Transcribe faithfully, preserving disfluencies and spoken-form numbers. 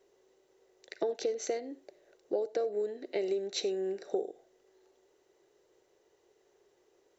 Ong Kian Seng, Walter Woon and Lim Cheng Hoe.